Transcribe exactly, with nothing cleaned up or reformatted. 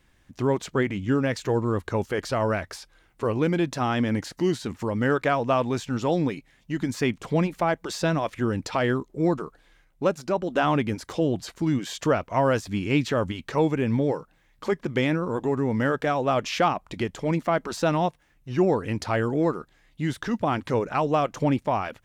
throat spray to your next order of Cofix R X. For a limited time and exclusive for America Out Loud listeners only, you can save twenty-five percent off your entire order. Let's double down against colds, flus, strep, R S V, H R V, COVID, and more. Click the banner or go to America Out Loud Shop to get twenty-five percent off your entire order. Use coupon code out loud twenty-five.